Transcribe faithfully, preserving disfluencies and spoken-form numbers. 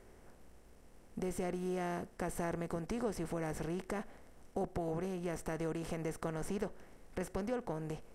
Desearía casarme contigo si fueras rica o pobre y hasta de origen desconocido, respondió el conde,